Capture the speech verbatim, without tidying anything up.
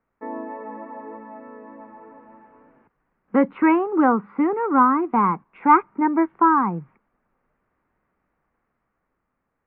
The train will soon arrive at track number five.